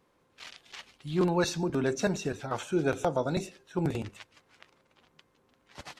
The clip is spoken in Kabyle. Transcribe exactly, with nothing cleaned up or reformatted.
Yiwen n wasmud ula d tamsirt ɣef tudert tabaḍnit tumdint.